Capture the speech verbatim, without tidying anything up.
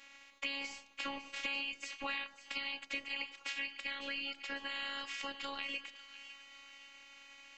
These two plates were connected electrically to the photoelectric